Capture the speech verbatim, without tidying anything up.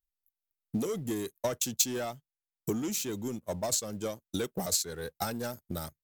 N'oge ọchịchị ya, Olusegun Obasanjo lekwasịrị anya na